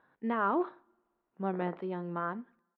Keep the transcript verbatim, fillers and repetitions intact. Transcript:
"Now," murmured the young man.